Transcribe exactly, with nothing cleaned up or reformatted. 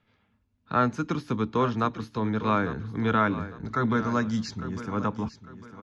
А цитрусовые тоже напросто умирали, умирали. Ну, как бы это логично, если вода плохая.